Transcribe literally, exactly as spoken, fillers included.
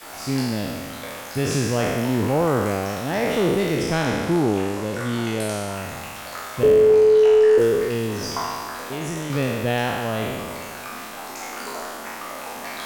Sume. This is like the new horror guy, and I actually think it's kind of cool that he uh, that is isn't even that like